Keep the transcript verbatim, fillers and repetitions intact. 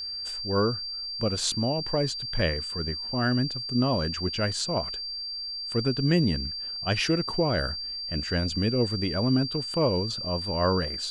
were but a small price to pay for the acquirement of the knowledge which I sought. For the dominion I should acquire and transmit over the elemental foes of our race.